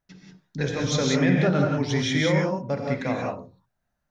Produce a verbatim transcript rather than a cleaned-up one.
des d'on s'alimenten en posició vertical.